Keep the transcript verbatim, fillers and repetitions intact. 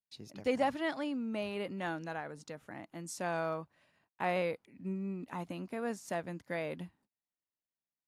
she's different. They definitely made it known that I was different. And so I, I think it was seventh grade.